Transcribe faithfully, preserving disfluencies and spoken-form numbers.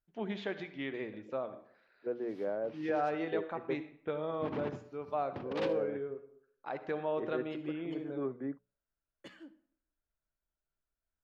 Tipo o Richard Gere, ele, sabe? Tá ligado? E aí ele é o capitão do bagulho. É. Aí tem uma outra ele menina. É tipo dormir.